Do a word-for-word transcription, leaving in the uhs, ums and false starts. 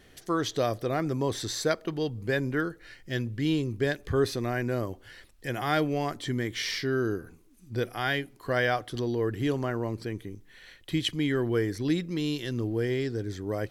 First off, that I'm the most susceptible bender and being bent person I know. And I want to make sure that I cry out to the Lord, heal my wrong thinking. Teach me your ways. Lead me in the way that is righteous.